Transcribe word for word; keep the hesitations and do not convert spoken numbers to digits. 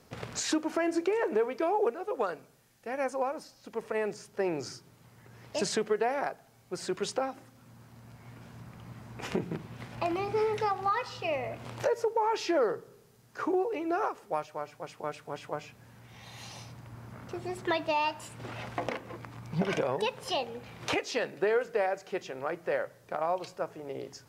Super Friends again. There we go. Another one. Dad has a lot of Super Friends things. He's a super dad with super stuff. And this is a washer. That's a washer. Cool enough. Wash, wash, wash, wash, wash, wash. This is my dad's Here we go. kitchen. Kitchen. There's Dad's kitchen right there. Got all the stuff he needs.